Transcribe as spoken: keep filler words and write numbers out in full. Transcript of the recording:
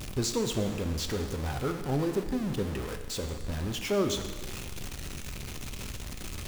Pistols won't demonstrate the matter, only the pen can do it, so the pen is chosen.